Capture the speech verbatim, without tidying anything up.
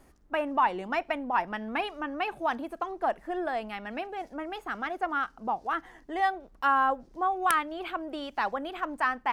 เป็นบ่อยหรือไม่เป็นบ่อยมันไม่มันไม่ควรที่จะต้องเกิดขึ้นเลยไงมันไม่มันไม่สามารถที่จะมาบอกว่าเรื่องเอ่อเมื่อวานนี้ทำดีแต่วันนี้ทำจานแต